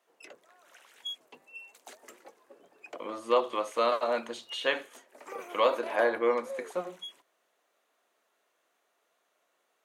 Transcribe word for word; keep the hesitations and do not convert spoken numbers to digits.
بالظبط، بس أنا انت ش- شايف في الوقت الحالي بيراميدز تكسب.